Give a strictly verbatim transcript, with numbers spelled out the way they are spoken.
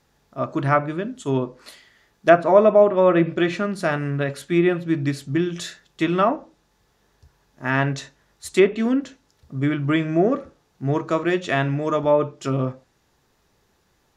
uh, could have given. So that's all about our impressions and experience with this build till now, and stay tuned. We will bring more more coverage and more about uh,